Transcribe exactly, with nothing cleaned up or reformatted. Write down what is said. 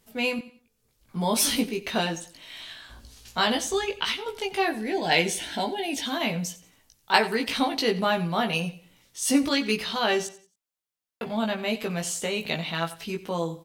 me, mostly because honestly, I don't think I realized how many times I recounted my money simply because I didn't want to make a mistake and have people